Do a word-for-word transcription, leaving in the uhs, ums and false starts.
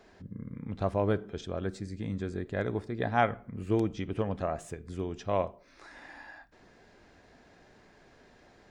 متفاوت باشه. حالا چیزی که اینجا ذکر کرده گفته که هر زوجی به طور متوسط زوجها